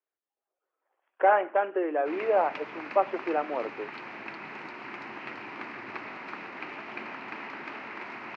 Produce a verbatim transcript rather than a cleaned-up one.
Cada instante de la vida es un paso hacia la muerte.